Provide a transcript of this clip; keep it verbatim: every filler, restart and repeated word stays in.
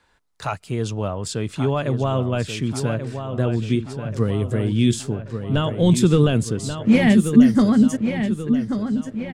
khaki as well. So if you are a wildlife well. so shooter, wildlife that would be shooter, very, very useful. Very, now very onto useful. the lenses. Now yes, onto the lenses. Now, yes, onto the lenses. Now,